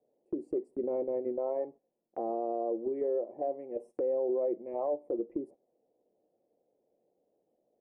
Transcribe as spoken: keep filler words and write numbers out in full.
two hundred sixty-nine ninety-nine. Uh, we are having a sale right now for the piece